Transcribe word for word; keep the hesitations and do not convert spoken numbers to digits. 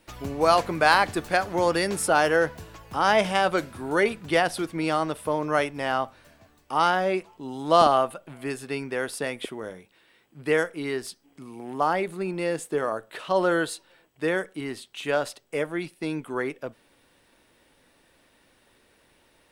Welcome back to Pet World Insider. I have a great guest with me on the phone right now. I love visiting their sanctuary. There is liveliness, there are colors, there is just everything great about